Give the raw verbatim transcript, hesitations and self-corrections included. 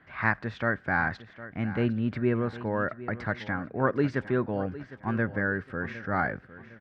have to start fast, and they need to be able to score a touchdown or at least a field goal on their very first drive.